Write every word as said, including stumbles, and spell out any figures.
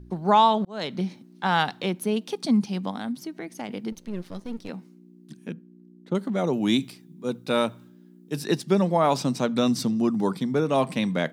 raw wood. Uh, it's a kitchen table, and I'm super excited. It's beautiful. Thank you. It took about a week, but uh, it's it's been a while since I've done some woodworking, but it all came back